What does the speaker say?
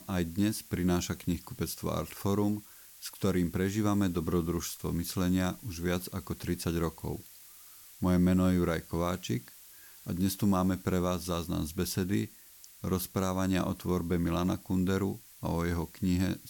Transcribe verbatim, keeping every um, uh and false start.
aj dnes prináša knihkupectvo Artforum, s ktorým prežívame dobrodružstvo myslenia už viac ako tridsať rokov. Moje meno je Juraj Kováčik a dnes tu máme pre vás záznam z besedy, rozprávania o tvorbe Milana Kunderu a o jeho knihe